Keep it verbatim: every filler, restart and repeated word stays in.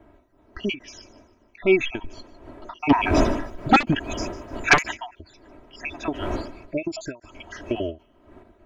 peace, patience, kindness, goodness, faithfulness, gentleness, and self-control.